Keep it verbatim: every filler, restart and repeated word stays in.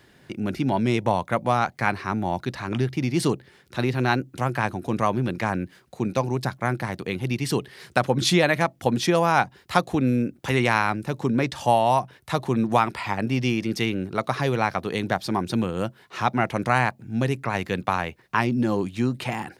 เหมือนที่หมอเมย์บอกครับว่าการหาหมอคือทางเลือกที่ดีที่สุดทั้งนี้ทั้งนั้นร่างกายของคนเราไม่เหมือนกันคุณต้องรู้จักร่างกายตัวเองให้ดีที่สุดแต่ผมเชียร์นะครับผมเชื่อว่าถ้าคุณพยายามถ้าคุณไม่ท้อถ้าคุณวางแผนดีๆจริงๆแล้วก็ให้เวลากับตัวเองแบบสม่ำเสมอฮาล์ฟมาราธอนแรกไม่ได้ไกลเกินไป I know you can